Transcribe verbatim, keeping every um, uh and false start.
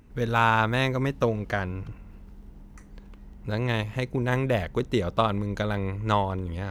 เวลาแม่งก็ไม่ตรงกันแล้วไงให้กูนั่งแดกก๋วยเตี๋ยวตอนมึงกำลังนอนอย่างเงี้ย